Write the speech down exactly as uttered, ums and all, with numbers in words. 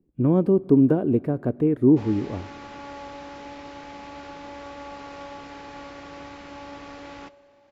ᱱᱚᱣᱟ ᱫᱚ ᱛᱩᱢᱫᱟᱜ ᱞᱮᱠᱟ ᱠᱟᱛᱮ ᱨᱩ ᱦᱩᱭᱩᱜᱼᱟ᱾